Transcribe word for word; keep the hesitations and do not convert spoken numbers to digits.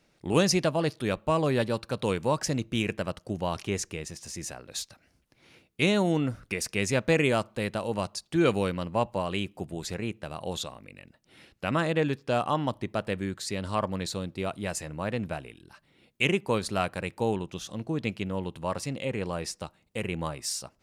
Luen siitä valittuja paloja, jotka toivoakseni piirtävät kuvaa keskeisestä sisällöstä. E U:n keskeisiä periaatteita ovat työvoiman vapaa liikkuvuus ja riittävä osaaminen. Tämä edellyttää ammattipätevyyksien harmonisointia jäsenmaiden välillä. Erikoislääkärikoulutus on kuitenkin ollut varsin erilaista eri maissa.